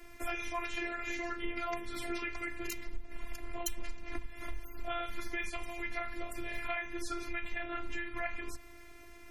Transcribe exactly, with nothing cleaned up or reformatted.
I just want to share a short email just really quickly. Uh, just based on what we talked about today. Hi, this is McKenna J. Brackens.